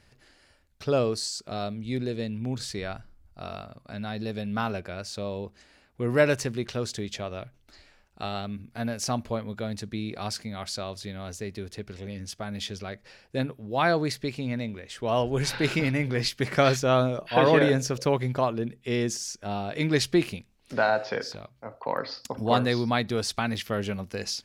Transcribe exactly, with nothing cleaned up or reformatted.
close. Um, you live in Murcia, uh, and I live in Malaga, so we're relatively close to each other. Um, and at some point, we're going to be asking ourselves, you know, as they do typically in Spanish, is like, then why are we speaking in English? Well, we're speaking in English because uh, our yeah. audience of Talking Kotlin is uh, English speaking. That's it. So, of course. Of one course. day we might do a Spanish version of this.